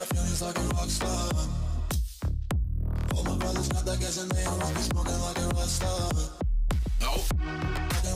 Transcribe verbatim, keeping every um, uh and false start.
Feelings like a rock star. All my brothers got that gas and they don't want me smoking like a rock star. Nope.